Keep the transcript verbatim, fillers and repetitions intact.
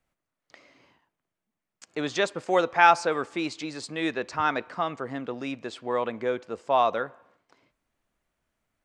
It was just before the Passover feast. Jesus knew the time had come for him to leave this world and go to the Father.